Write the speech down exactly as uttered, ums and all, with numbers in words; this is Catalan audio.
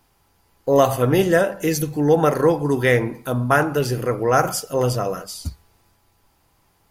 La femella és de color marró groguenc amb bandes irregulars a les ales.